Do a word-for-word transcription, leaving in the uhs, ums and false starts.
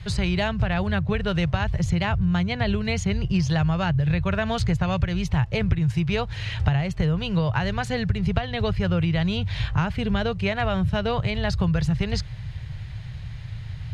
e Irán para un acuerdo de paz será mañana lunes en Islamabad. Recordamos que estaba prevista en principio para este domingo. Además, el principal negociador iraní ha afirmado que han avanzado en las conversaciones